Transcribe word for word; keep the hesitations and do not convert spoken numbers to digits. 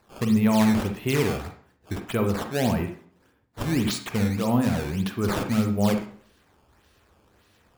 From the eyes of Hera, his jealous wife, Zeus turned Io into a snow-white